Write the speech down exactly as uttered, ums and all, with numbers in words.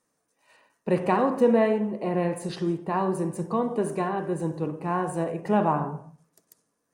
Precautamein era el seschluitaus enzacontas gadas entuorn casa e clavau.